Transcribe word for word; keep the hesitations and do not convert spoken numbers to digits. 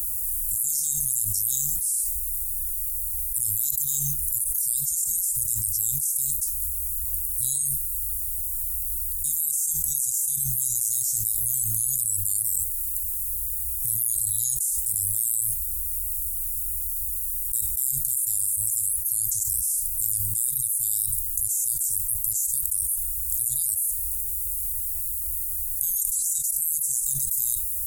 vision within dreams, an awakening of consciousness within the dream state, or even as simple as a sudden realization that we are more than our body, where we are alert and aware and amplified within our consciousness. We have a magnified perception or perspective of life. But what these experiences indicate